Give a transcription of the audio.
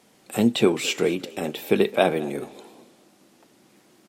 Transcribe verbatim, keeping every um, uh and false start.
Antill Street and Phillip Avenue.